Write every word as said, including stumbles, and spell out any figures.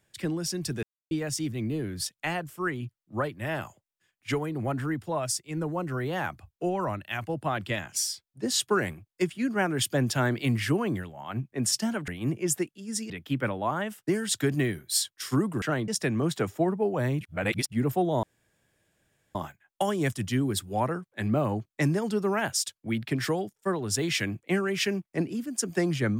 can listen to the C B S Evening News ad-free right now. Join Wondery Plus in the Wondery app or on Apple Podcasts. This spring, if you'd rather spend time enjoying your lawn instead of green is the easy to keep it alive, there's good news. True Green is the most affordable way to make a beautiful lawn. All you have to do is water and mow, and they'll do the rest. Weed control, fertilization, aeration, and even some things you